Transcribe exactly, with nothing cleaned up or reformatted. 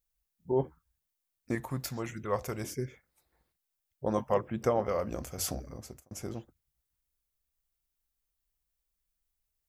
Bon, écoute, moi je vais devoir te laisser. On en parle plus tard, on verra bien de toute façon dans cette fin de saison.